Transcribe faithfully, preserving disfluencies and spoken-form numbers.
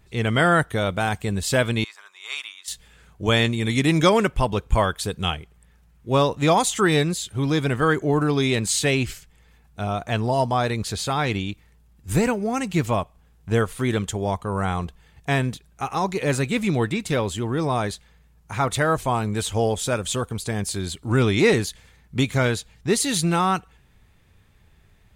in America back in the seventies and in the eighties when, you know, you didn't go into public parks at night. Well, the Austrians, who live in a very orderly and safe uh, and law-abiding society, they don't want to give up their freedom to walk around. And I'll get, as I give you more details, you'll realize how terrifying this whole set of circumstances really is, because this is not